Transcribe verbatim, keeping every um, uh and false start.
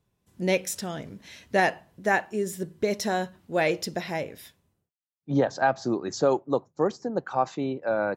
next time, that that is the better way to behave. Yes, absolutely. So look, first in the coffee uh,